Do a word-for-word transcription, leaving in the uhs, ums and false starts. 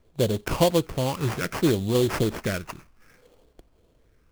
that a cover call is actually a really safe strategy.